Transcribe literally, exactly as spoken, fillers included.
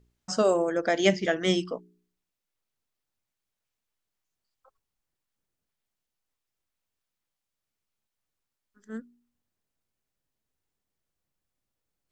caso, lo que haría es ir al médico. Ujú.